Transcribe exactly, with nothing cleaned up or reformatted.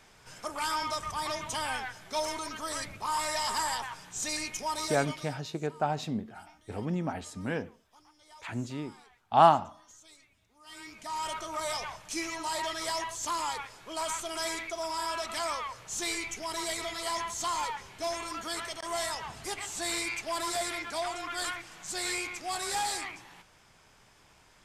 하지 않게 하시겠다 하십니다. 여러분, 이 말씀을 단지 아